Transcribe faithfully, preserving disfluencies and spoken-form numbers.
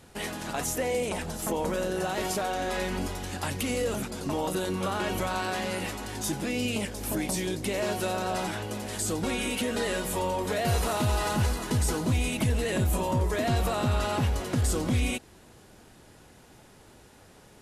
I'd stay for a lifetime. I'd give more than my right to be free together, so we can live forever, so we can live forever, so we